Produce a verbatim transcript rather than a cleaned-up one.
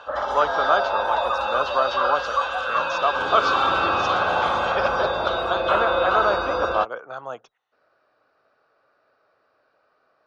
Like the Nitro, like it's mesmerizing to watch. I can't stop watching it. and, and, and then I think about it, and I'm like,